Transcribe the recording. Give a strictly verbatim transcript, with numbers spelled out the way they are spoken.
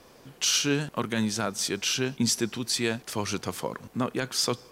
Trzy organizacje, trzy instytucje tworzy to forum. No, jak w